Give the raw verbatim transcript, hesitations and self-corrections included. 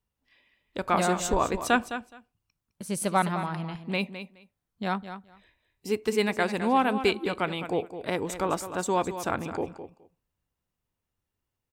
joka on siis Suovitsa. Siis se vanha maahinen. Niin. Joo. Sitten siinä käy se nuorempi, joka niinku ei uskalla sitä Suovitsaa niinku